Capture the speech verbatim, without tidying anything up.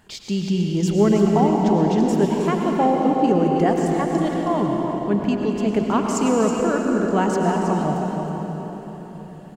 H D D is warning all Georgians that half of all opioid deaths happen at home when people take an oxy or a perk with a glass of alcohol.